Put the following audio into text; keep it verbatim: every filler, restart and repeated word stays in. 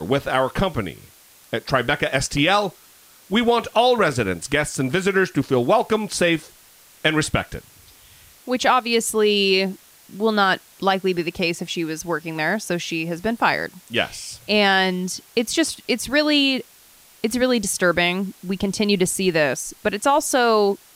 with our company. At Tribeca S T L, we want all residents, guests, and visitors to feel welcome, safe, and respected. Which obviously will not likely be the case if she was working there, so she has been fired. Yes. And it's just, it's really, it's really disturbing. We continue to see this, but it's also